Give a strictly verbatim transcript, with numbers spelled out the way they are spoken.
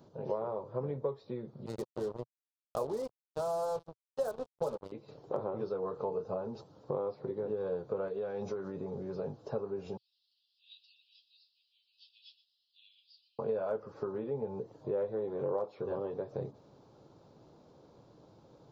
Wow. How many books do you, you get per week? A week? Um, yeah, just one a week. Uh-huh. Because I work all the time. Wow, that's pretty good. Yeah, but I, yeah, I enjoy reading because I'm television. Yeah, I prefer reading, and yeah, I hear you, man. It rots your yeah. mind, I think.